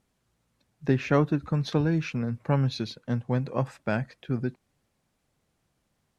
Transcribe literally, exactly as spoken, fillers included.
They shouted consolation and promises and went off back to the